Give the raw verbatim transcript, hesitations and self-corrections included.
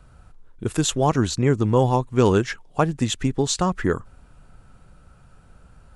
If this water is near the Mohawk village, why did these people stop here?